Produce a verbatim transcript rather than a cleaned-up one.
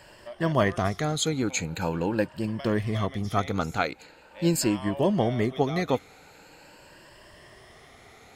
因為大家需要全球努力應對氣候變化嘅問題。現時如果冇美國呢一個